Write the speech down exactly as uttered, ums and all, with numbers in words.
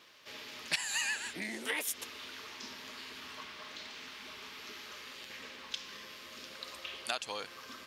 Mist! Na toll.